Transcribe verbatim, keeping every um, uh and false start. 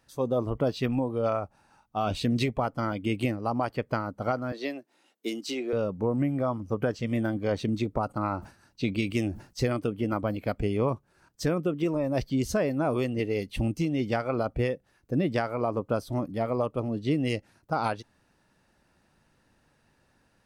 소다 로타 치모가 아 심직 파타 게겐 라마 챕타 다가나진 인지가 버밍엄 로타 치미난가 심직 파타 지게긴 세랑톱지 나바니까 페요 세랑톱지는 나치 사이나 웬네레 총티네 야갈 앞에 드네 야갈 로타 송 야갈 로타 무지네 다 아지